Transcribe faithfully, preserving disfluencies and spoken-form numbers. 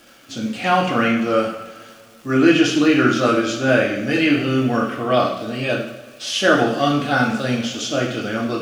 Encountering the religious leaders of his day, many of whom were corrupt, and he had several unkind things to say to them, but